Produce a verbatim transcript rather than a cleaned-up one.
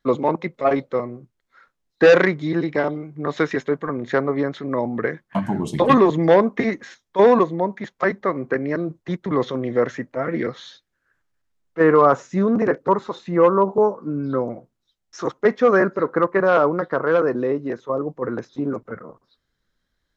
los Monty Python, Terry Gilliam, no sé si estoy pronunciando bien su nombre. Tampoco sé Todos quién. los Monty, todos los Monty Python tenían títulos universitarios, pero así un director sociólogo, no. Sospecho de él, pero creo que era una carrera de leyes o algo por el estilo, pero